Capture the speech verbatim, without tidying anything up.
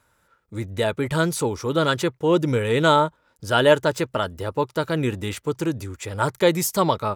विद्यापीठांत संशोधनाचें पद मेळयना जाल्यार ताचे प्राध्यापक ताका निर्देशपत्र दिवचे नात काय दिसता म्हाका.